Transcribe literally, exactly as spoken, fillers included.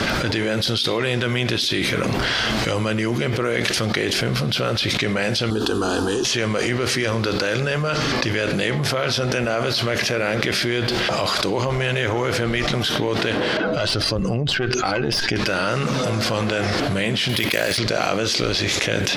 Die werden sonst alle in der Mindestsicherung. Wir haben ein Jugendprojekt von Gate fünfundzwanzig gemeinsam mit dem A M S. Hier haben wir über vierhundert Teilnehmer. Die werden ebenfalls an den Arbeitsmarkt herangeführt. Auch da haben wir eine hohe Vermittlungsquote. Also von uns wird alles getan, um von den Menschen die Geisel der Arbeitslosigkeit